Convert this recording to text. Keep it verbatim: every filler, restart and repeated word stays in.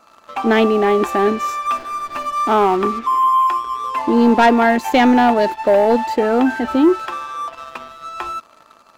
ninety-nine cents. Um, you can buy more stamina with gold too, I think.